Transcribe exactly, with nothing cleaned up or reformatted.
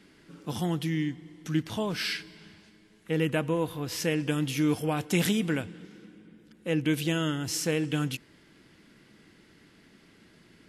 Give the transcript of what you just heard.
rendue plus proche. Elle est d'abord celle d'un Dieu roi terrible, elle devient celle d'un Dieu